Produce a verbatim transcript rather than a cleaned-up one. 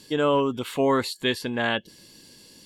you know, the Force, this and that.